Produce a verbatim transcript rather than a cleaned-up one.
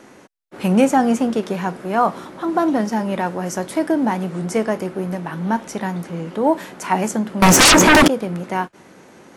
백내장이 생기게 하고요. 황반변상이라고 해서 최근 많이 문제가 되고 있는 망막 질환들도 자외선 통해서 생기게 됩니다.